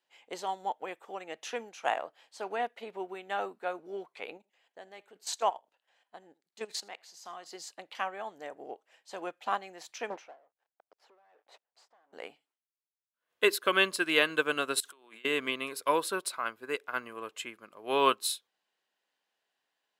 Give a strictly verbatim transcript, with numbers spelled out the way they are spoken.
is on what we're calling a trim trail. So where people we know go walking, then they could stop and do some exercises and carry on their walk. So we're planning this trim trail throughout Stanley. It's coming to the end of another school year, meaning it's also time for the Annual Achievement Awards.